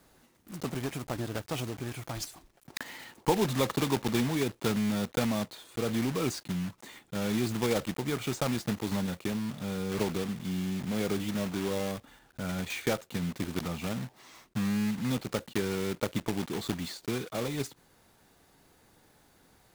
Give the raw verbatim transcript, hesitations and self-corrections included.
Dobry wieczór panie redaktorze, dobry wieczór państwu. Powód, dla którego podejmuję ten temat w Radiu Lubelskim, jest dwojaki. Po pierwsze, sam jestem poznaniakiem, rodem i moja rodzina była świadkiem tych wydarzeń. No to takie, taki powód osobisty, ale jest